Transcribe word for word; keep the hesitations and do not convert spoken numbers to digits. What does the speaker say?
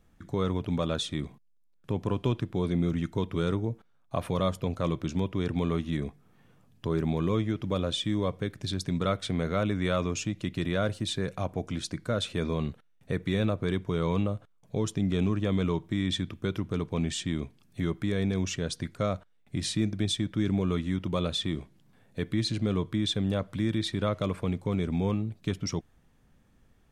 δημιουργικό έργο του Μπαλασίου. Το πρωτότυπο δημιουργικό του έργο αφορά στον καλοπισμό του Ηρμολογίου. Το Ηρμολόγιο του Μπαλασίου απέκτησε στην πράξη μεγάλη διάδοση και κυριάρχησε αποκλειστικά σχεδόν επί ένα περίπου αιώνα ως την καινούρια μελοποίηση του Πέτρου Πελοποννησίου, η οποία είναι ουσιαστικά η σύντμηση του Ηρμολογίου του Μπαλασίου. Επίσης μελοποίησε μια πλήρη σειρά καλοφωνικών ηρμών και στους